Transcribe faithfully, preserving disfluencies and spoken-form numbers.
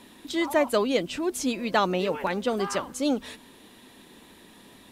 之在走演初期遇到没有观众的窘境。